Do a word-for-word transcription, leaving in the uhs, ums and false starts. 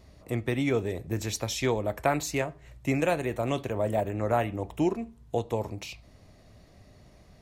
En període de gestació o lactància, tindrà dret a no treballar en horari nocturn o torns.